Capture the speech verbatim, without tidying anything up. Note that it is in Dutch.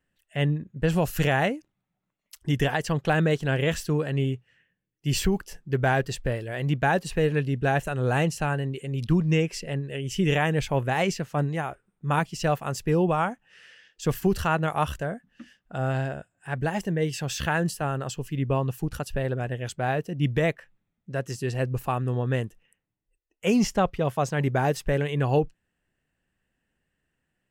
En best wel vrij. Die draait zo'n klein beetje naar rechts toe en die, die zoekt de buitenspeler. En die buitenspeler die blijft aan de lijn staan en die, en die doet niks. En je ziet Reijnders al wijzen van, ja, maak jezelf aanspeelbaar. Zijn voet gaat naar achter. Uh, hij blijft een beetje zo schuin staan alsof hij die bal aan de voet gaat spelen bij de rechtsbuiten. Die back, dat is dus het befaamde moment. Eén stapje alvast naar die buitenspeler in de hoop